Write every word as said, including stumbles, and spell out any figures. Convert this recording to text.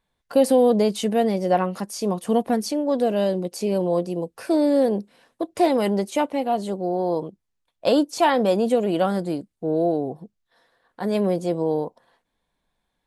그래서 내 주변에 이제 나랑 같이 막 졸업한 친구들은 뭐 지금 어디 뭐 큰 호텔 뭐 이런 데 취업해가지고 에이치알 매니저로 일하는 애도 있고 아니면 이제 뭐